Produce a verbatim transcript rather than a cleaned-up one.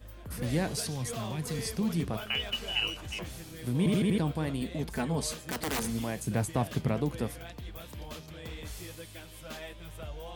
Я сооснователь студии подкастов. В мире компании «Утконос», которая занимается доставкой продуктов